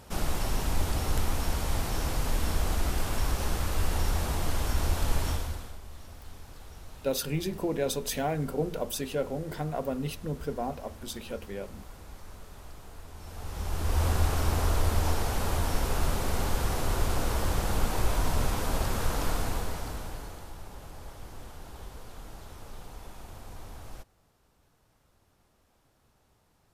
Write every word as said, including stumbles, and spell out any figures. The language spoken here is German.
Das Risiko der sozialen Grundabsicherung kann aber nicht nur privat abgesichert werden.